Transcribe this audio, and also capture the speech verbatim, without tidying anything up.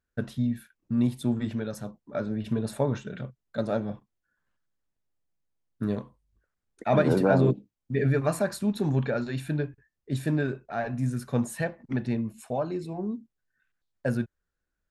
qualitativ nicht so, wie ich mir das habe, also wie ich mir das vorgestellt habe. Ganz einfach. Ja. Aber ich, also, sagen. Was sagst du zum Wutke? Also ich finde, ich finde, dieses Konzept mit den Vorlesungen, also